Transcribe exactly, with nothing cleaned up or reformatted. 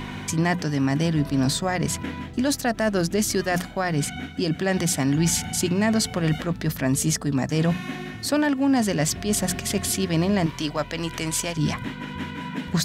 asesinato de Madero y Pino Suárez, y los tratados de Ciudad Juárez y el Plan de San Luis, signados por el propio Francisco y Madero, son algunas de las piezas que se exhiben en la antigua penitenciaría.